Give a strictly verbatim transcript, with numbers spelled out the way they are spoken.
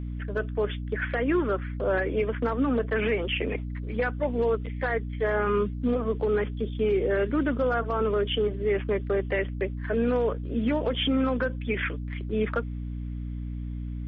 творческих союзов, и в основном это женщины. Я пробовала писать музыку на стихи Люды Головановой, очень известной поэтессы, но ее очень много пишут. И в